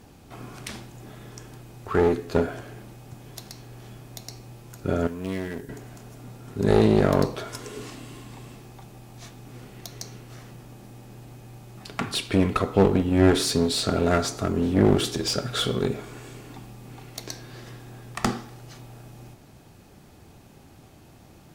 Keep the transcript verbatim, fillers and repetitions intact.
create the, the new layout. It's been a couple of years since I last time used this actually.